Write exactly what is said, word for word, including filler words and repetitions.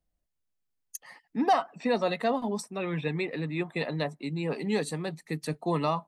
ما في نظرك ما هو السيناريو الجميل الذي يمكن أن نعت أن ي أن يُعتمد كتكون